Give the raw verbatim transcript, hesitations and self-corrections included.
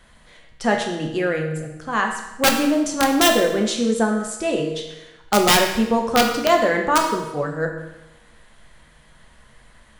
Touching the earrings and clasp were given to my mother when she was on the stage. A lot of people clubbed together and bought them for her.